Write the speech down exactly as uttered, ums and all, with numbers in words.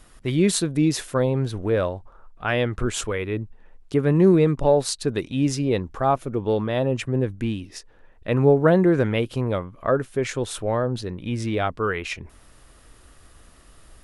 The use of these frames will, I am persuaded, give a new impulse to the easy and profitable management of bees, and will render the making of artificial swarms an easy operation.